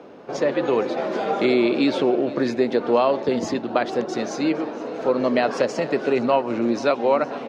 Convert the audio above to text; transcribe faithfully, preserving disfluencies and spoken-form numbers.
servidores. E isso o presidente atual tem sido bastante sensível. Foram nomeados sessenta e três novos juízes agora